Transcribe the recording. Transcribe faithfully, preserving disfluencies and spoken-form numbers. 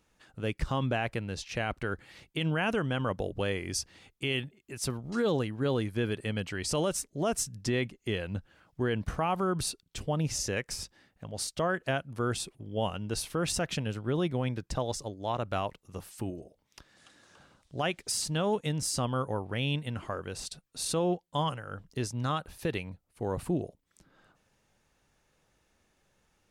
They come back in this chapter in rather memorable ways. It, it's a really, really vivid imagery. So let's let's dig in. We're in Proverbs twenty-six, and we'll start at verse one. This first section is really going to tell us a lot about the fool. Like snow in summer or rain in harvest, so honor is not fitting for a fool.